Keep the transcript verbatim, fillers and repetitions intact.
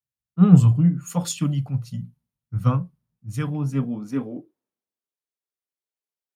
onze rue Forcioli Conti, vingt, zéro zéro zéro